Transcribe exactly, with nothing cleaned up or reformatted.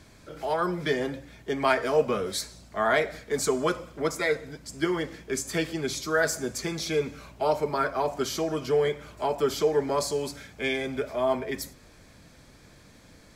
arm bend in my elbows. All right, and so what what's that doing is taking the stress and the tension off of my off the shoulder joint, off those shoulder muscles, and um, it's